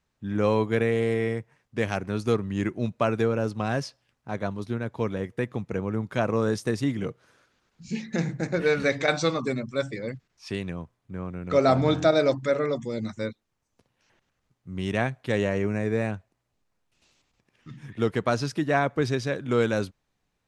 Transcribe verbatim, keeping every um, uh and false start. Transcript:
logre dejarnos dormir un par de horas más, hagámosle una colecta y comprémosle un carro de este siglo. El descanso no tiene precio, ¿eh? Sí, no, no, no, no, Con la para multa nada. de los perros lo pueden hacer. Mira que ahí hay una idea. Lo que pasa es que ya, pues, esa, lo de las